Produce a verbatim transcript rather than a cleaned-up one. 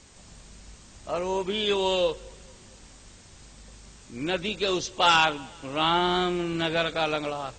और वो भी वो नदी के उस पार रामनगर का लंगड़ा।